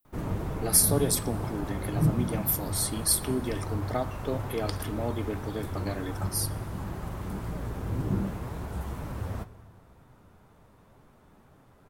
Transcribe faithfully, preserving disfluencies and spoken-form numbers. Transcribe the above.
La storia si conclude che la famiglia Anfossi studia il contratto e altri modi per poter pagare le tasse.